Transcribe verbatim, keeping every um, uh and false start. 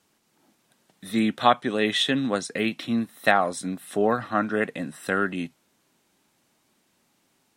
The population was eighteen thousand four hundred thirty.